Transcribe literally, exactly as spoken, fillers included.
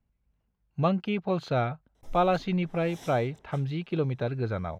Monkey फल्सआ पलाचीनिफ्राय प्राय थामजि kilometre गोजानाव।